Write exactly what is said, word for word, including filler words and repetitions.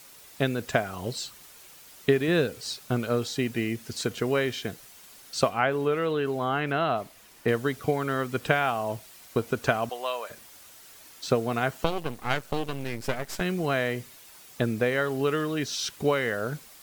and the towels, it is an O C D situation. So I literally line up every corner of the towel with the towel below it. So when I fold them, I fold them the exact same way, and they are literally square